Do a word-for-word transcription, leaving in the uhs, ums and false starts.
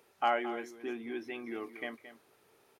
Are you still using your camera?